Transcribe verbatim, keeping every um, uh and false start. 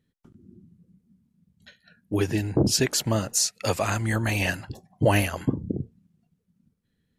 Within six months of I'm Your Man, Wham!